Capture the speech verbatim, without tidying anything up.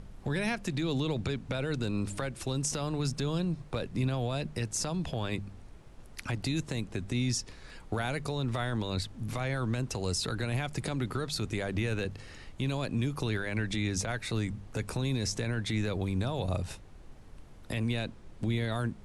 We're going to have to do a little bit better than Fred Flintstone was doing, but you know what? At some point, I do think that these radical environmentalists, environmentalists are going to have to come to grips with the idea that, you know what, nuclear energy is actually the cleanest energy that we know of. And yet we aren't